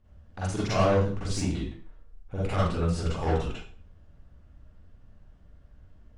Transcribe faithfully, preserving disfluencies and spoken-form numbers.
As the trial had proceeded, her countenance had altered.